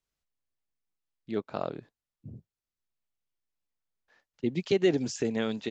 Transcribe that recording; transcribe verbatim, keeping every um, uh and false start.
Yok abi. Tebrik ederim seni önce.